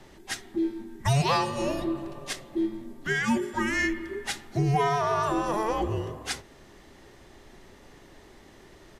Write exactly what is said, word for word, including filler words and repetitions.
No, I won't be afraid. Who I